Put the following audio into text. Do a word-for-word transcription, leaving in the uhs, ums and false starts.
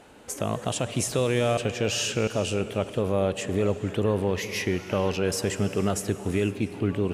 Ta nasza historia przecież każe traktować wielokulturowość, to, że jesteśmy tu na styku wielkich kultur.